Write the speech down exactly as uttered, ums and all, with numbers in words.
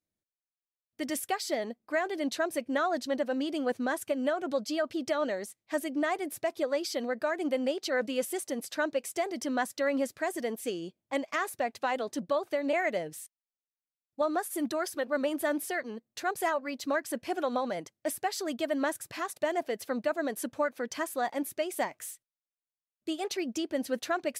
The discussion, grounded in Trump's acknowledgement of a meeting with Musk and notable G O P donors, has ignited speculation regarding the nature of the assistance Trump extended to Musk during his presidency, an aspect vital to both their narratives. While Musk's endorsement remains uncertain, Trump's outreach marks a pivotal moment, especially given Musk's past benefits from government support for Tesla and SpaceX. The intrigue deepens with Trump extending